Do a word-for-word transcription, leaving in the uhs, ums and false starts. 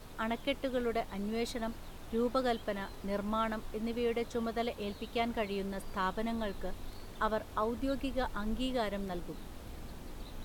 അണക്കെട്ടുകളുടെ അന്വേഷണം, രൂപകൽപ്പന, നിർമ്മാണം എന്നിവയുടെ ചുമതല ഏൽപ്പിക്കാൻ കഴിയുന്ന സ്ഥാപനങ്ങൾക്ക് അവർ ഔദ്യോഗിക അംഗീകാരം നൽകും.